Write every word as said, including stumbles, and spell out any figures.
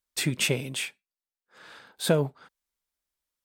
to change. So